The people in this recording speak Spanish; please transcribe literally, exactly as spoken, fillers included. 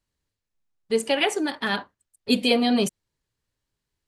Descargas una app y tiene una